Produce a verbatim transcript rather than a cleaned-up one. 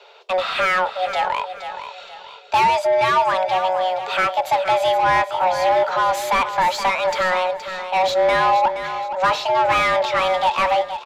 and how you do it. There is no one giving you packets of busy work or Zoom calls set for a certain time. There's no rushing around trying to get every